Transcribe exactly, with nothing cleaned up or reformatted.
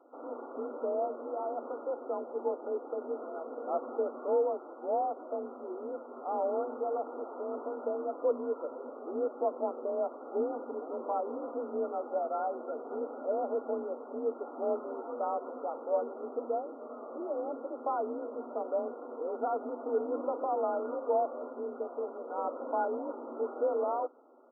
impede a essa questão que você está dizendo. As pessoas gostam de ir aonde elas se sentem bem acolhidas. Isso acontece dentro do país de Minas Gerais aqui, é reconhecido como um estado que acolhe muito bem, e entre países também. Eu já vi turista falar, eu não gosto de um determinado país, porque lá